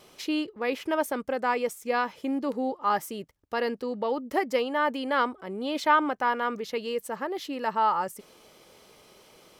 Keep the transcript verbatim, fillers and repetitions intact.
महर्षि वैष्णवसम्प्रदायस्य हिन्दुः आसीत्, परन्तु बौद्ध जैनादीनाम् अन्येषां मतानां विषये सहनशीलः आसीत्।